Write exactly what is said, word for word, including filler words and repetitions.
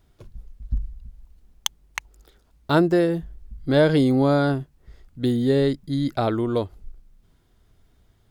Ande meriwa beye i alulɔ.